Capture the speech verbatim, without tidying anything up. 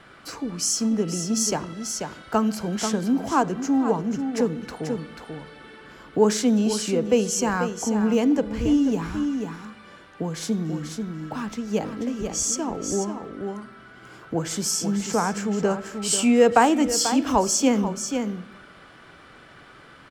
簇新的理想刚从神话的蛛网里挣脱。我是你雪背下古莲的胚芽，我是你挂着眼泪的笑窝，我是新刷出的雪白的起跑线。